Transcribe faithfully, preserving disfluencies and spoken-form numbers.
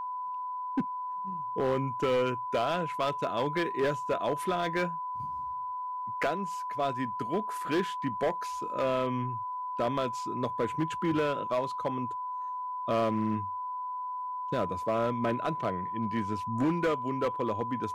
Und äh, da Schwarze Auge, erste Auflage, ganz quasi druckfrisch, die Box, ähm, damals noch bei Schmidt-Spiele rauskommend. Ähm, ja, das war mein Anfang in dieses wunder, wundervolle Hobby des